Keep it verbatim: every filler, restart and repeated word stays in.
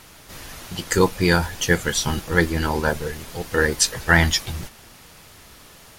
The Copiah-Jefferson Regional Library operates a branch in